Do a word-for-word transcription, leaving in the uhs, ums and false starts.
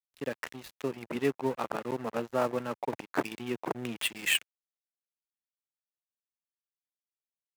gushyira Kristo ibirego Abaroma bazabona ko bikwiriye kumwicisha.